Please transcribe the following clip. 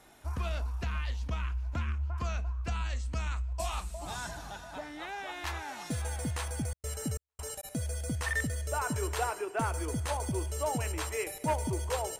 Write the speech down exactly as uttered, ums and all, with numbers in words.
Fantasma, fantasma, ó. Quem é? w w w ponto som m v ponto com